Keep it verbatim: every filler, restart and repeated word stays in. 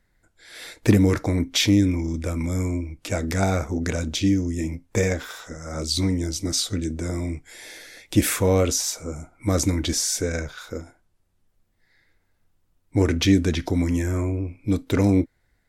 Tremor contínuo da mão que agarra o gradil e enterra as unhas na solidão, que força, mas não descerra. Mordida de comunhão no tronco